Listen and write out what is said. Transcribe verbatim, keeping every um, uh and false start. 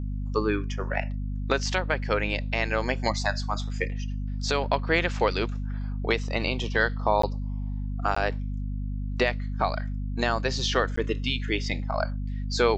blue to red. Let's start by coding it, and it'll make more sense once we're finished. So I'll create a for loop with an integer called uh, dec color. Now this is short for the decreasing color. So